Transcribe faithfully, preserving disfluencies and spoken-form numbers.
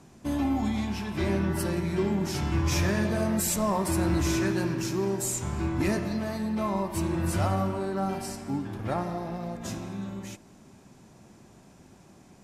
Ujrzy więcej już, siedem sosen, siedem brzus, jednej nocy cały las utracił.